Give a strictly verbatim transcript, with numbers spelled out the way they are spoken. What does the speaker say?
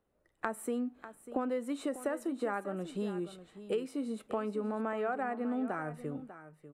Assim, quando existe excesso de água nos rios, estes dispõem de uma maior área inundável.